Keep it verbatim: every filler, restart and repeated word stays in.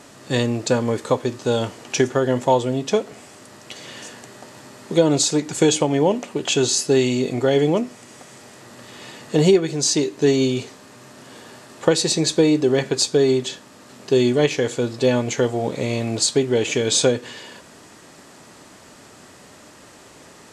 and um, we've copied the two program files we need to it. We'll go in and select the first one we want, which is the engraving one, and here we can set the processing speed, the rapid speed, the ratio for the down travel and speed ratio. So